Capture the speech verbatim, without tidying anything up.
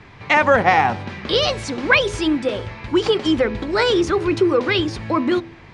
ever have. It's racing day. We can either blaze over to a race or build